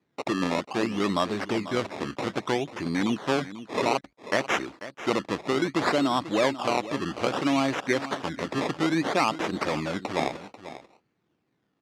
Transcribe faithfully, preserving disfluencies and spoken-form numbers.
To not pay your mother's day gift from typical to meaningful, shop Etsy. Get up to thirty percent off well-crafted and personalized gifts from participating shops until May twelfth.